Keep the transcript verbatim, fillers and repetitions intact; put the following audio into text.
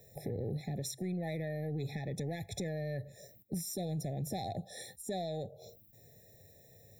crew. We had a screenwriter, we had a director, so and so and so. So